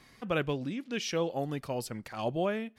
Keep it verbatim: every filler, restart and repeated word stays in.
But I believe the show only calls him Cowboy.